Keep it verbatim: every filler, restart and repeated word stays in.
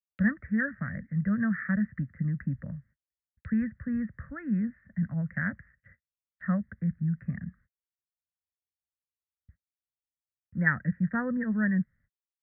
but I'm terrified and don't know how to speak to new people. Please, please, please, in all caps, help if you can. Now, if you follow me over on Instagram,